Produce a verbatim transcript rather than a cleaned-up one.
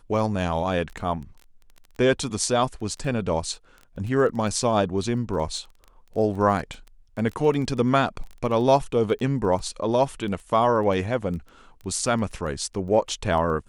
Well, now I had come. There to the south was Tenedos, and here at my side was Imbros. All right, and according to the map, but aloft over Imbros, aloft in a faraway heaven, was Samothrace, the watchtower of